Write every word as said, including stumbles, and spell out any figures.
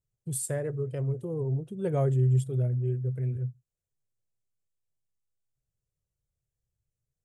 o cérebro, que é muito, muito legal de, de estudar, de, de aprender.